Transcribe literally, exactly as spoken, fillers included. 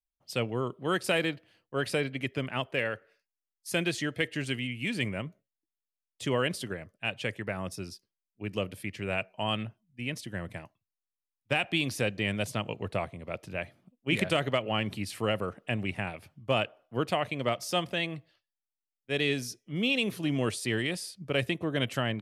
So we're we're excited. We're excited to get them out there. Send us your pictures of you using them to our Instagram at Check Your Balances. We'd love to feature that on the Instagram account. That being said, Dan, that's not what we're talking about today. We yeah. could talk about wine keys forever, and we have. But we're talking about something that is meaningfully more serious, but I think we're going to try and